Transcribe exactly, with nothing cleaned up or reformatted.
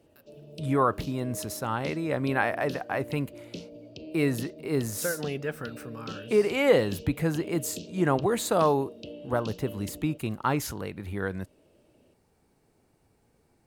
European society. I mean, I, I, I think is is certainly different from ours. It is, because it's, you know, we're so, relatively speaking, isolated here in the